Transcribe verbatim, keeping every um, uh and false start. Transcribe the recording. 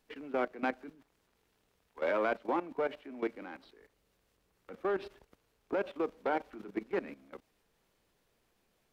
Stations are connected? Well, that's one question we can answer. But first, let's look back to the beginning of